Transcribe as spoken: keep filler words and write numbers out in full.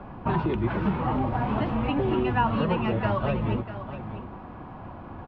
Just thinking about eating a goat makes me so